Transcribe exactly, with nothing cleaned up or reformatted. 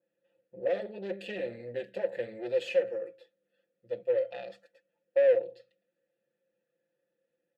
"Why would a king be talking with a shepherd?" the boy asked, awed.